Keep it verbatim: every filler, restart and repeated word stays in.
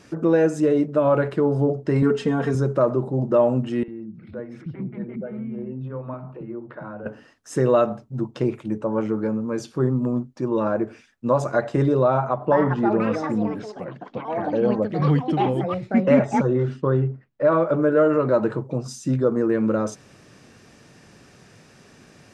Glass, e aí, na hora que eu voltei, eu tinha resetado o cooldown de, da skill dele da Engage e eu matei o cara. Sei lá do que que ele tava jogando, mas foi muito hilário. Nossa, aquele lá aplaudiram assim no Discord. Caramba, muito bom. Essa aí foi é a melhor jogada que eu consiga me lembrar.